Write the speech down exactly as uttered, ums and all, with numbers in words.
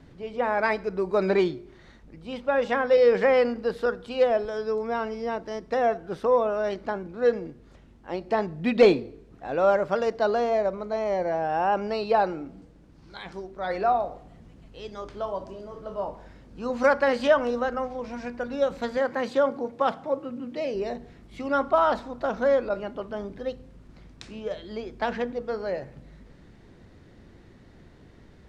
Déjà rien que de conneries. Disparaissant les gènes de sortir, l'humanité en terre de sort est en brune, est en dudé. Alors il fallait aller à amener Yann dans ce prix-là, et notre là, et notre là-bas. Il faut faire attention, il va dans vos châteliers, faites attention qu'on ne passe pas de dudé. Hein. Si on en passe, il faut tâcher, là, il y a tout un truc, puis tâcher de baiser.